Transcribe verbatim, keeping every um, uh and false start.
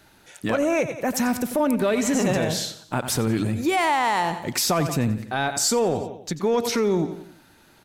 Yep. But hey, that's half the fun, guys, isn't it? Absolutely. Yeah. Exciting. Uh, so, to go through